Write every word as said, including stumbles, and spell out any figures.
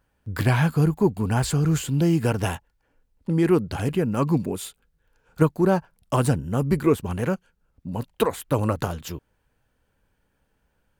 ग्राहकहरूको गुनासोहरू सुन्दै गर्दा मेरो धैर्य नगुमोस् र कुरा अझ नबिग्रोस् भनेर म त्रस्त हुन थाल्छु।